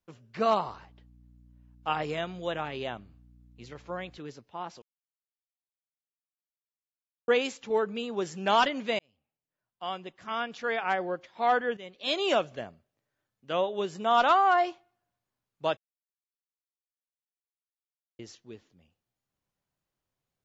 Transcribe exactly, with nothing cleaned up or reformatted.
of God, I am what I am. He's referring to his apostles. Grace toward me was not in vain. On the contrary, I worked harder than any of them, though it was not I, but is with me.